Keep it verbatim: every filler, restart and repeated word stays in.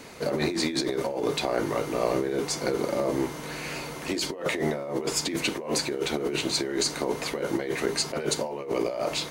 I mean, he's using it all the time right now. I mean, it's um, he's working uh, with Steve Jablonsky on a television series called Threat Matrix, and it's all over that.